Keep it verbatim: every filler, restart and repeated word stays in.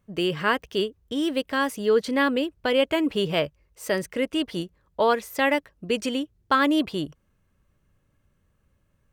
देहात के ई विकास योजना में पर्यटन भी है, संस्कृति भी और सड़क, बिजली, पानी भी।